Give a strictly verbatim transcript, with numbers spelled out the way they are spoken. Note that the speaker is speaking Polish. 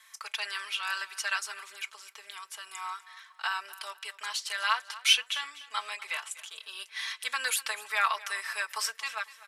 zaskoczeniem, że Lewica Razem również pozytywnie ocenia um, to piętnaście lat, przy czym mamy gwiazdki. I nie będę już tutaj mówiła o tych pozytywach